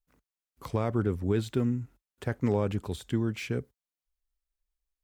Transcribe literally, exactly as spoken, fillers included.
collaborative wisdom, technological stewardship,